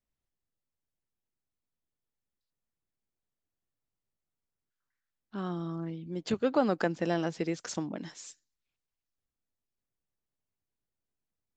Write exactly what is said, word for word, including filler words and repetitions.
Ay, me choca cuando cancelan las series que son buenas.